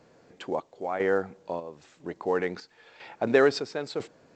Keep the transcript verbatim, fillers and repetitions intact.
to acquire of recordings. And there is a sense of